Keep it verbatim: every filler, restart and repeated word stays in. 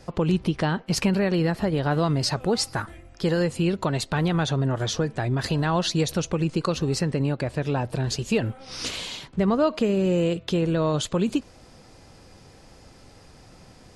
La política es que en realidad ha llegado a mesa puesta. Quiero decir, con España más o menos resuelta. Imaginaos si estos políticos hubiesen tenido que hacer la transición. De modo que, que los políticos